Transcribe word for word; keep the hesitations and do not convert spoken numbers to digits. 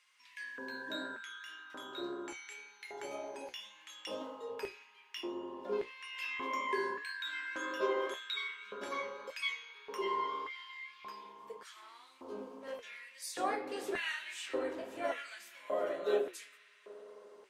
Stork is rather short if you're less forward.